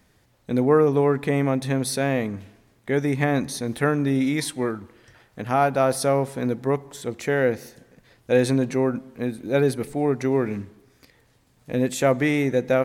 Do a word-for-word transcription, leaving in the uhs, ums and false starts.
And the word of the Lord came unto him, saying, Go thee hence, and turn thee eastward, and hide thyself in the brooks of Cherith, that is in the Jordan, that is before Jordan. And it shall be that thou